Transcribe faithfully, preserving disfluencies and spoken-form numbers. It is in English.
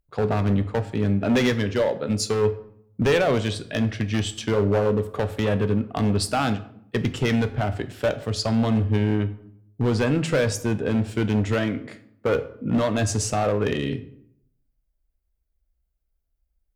called Avenue Coffee, and, and they gave me a job. And so there I was just introduced to a world of coffee I didn't understand. It became the perfect fit for someone who was interested in food and drink, but not necessarily